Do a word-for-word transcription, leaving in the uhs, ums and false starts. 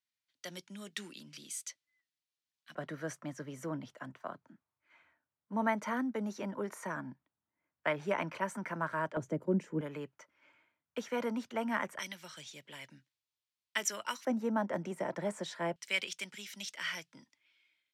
damit nur du ihn liest. Aber du wirst mir sowieso nicht antworten. Momentan bin ich in Ulsan, weil hier ein Klassenkamerad aus der Grundschule lebt. Ich werde nicht länger als eine Woche hier bleiben. Also auch wenn jemand an diese Adresse schreibt, werde ich den Brief nicht erhalten.